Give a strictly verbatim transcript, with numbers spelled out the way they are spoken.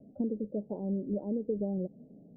konnte sich der Verein nur eine Saison